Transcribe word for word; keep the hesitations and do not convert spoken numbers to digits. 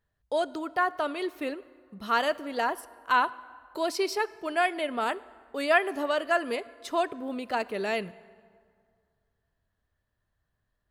ओ दूटा तमिल फिल्म भारत विलास आ कोशीशक पुनर्निर्माण उयर्णधवरगल मे छोट भूमिका कयलनि।